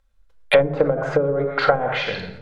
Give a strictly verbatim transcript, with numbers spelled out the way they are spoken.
Anti-maxillary traction.